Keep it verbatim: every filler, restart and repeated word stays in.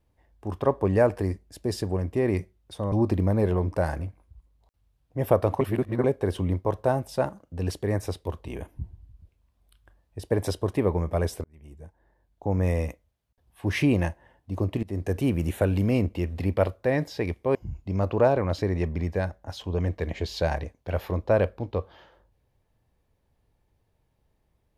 purtroppo gli altri spesso e volentieri sono dovuti rimanere lontani, mi ha fatto ancora più riflettere sull'importanza dell'esperienza sportiva. Esperienza sportiva come palestra di vita, come fucina di continui tentativi, di fallimenti e di ripartenze che poi di maturare una serie di abilità assolutamente necessarie per affrontare appunto